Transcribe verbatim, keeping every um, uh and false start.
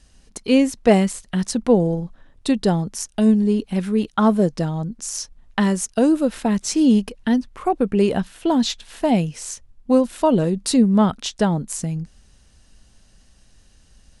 It is best at a ball to dance only every other dance, as over-fatigue and probably a flushed face will follow too much dancing.